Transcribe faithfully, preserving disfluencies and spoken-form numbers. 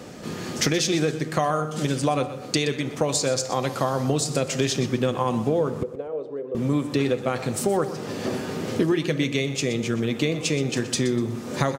Traditionally, the, the car, I mean, there's a lot of data being processed on a car. Most of that traditionally has been done on board. But now, as we're able to move data back and forth, it really can be a game changer. I mean, a game changer to how